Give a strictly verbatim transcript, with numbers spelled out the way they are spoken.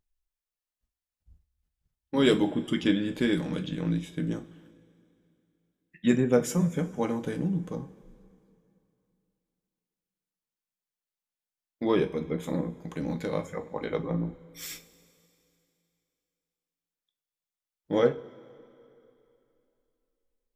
Oui, il y a beaucoup de trucs à visiter, on m'a dit, on dit que c'était bien. Il y a des vaccins à faire pour aller en Thaïlande ou pas? Ouais, il n'y a pas de vaccin complémentaire à faire pour aller là-bas, non? Ouais.